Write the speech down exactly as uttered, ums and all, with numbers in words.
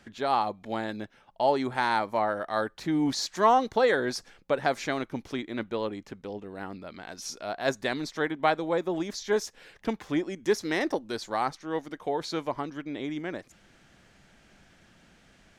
job when all you have are, are two strong players, but have shown a complete inability to build around them, as uh, as demonstrated by the way the Leafs just completely dismantled this roster over the course of one hundred eighty minutes.